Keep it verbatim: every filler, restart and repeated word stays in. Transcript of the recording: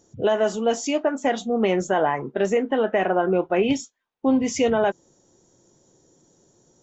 La desolació que en certs moments de l'any presenta la terra del meu país condiciona la